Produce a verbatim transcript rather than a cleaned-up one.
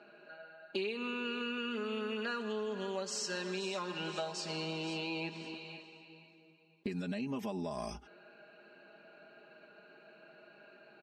إنه هو السميع البصير. In the name of Allah,